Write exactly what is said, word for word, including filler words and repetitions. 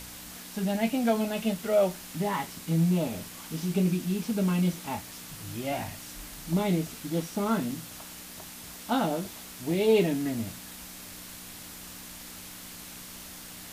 So then I can go and I can throw that in there. This is going to be e to the minus x. Yes. Minus the sine of, wait a minute.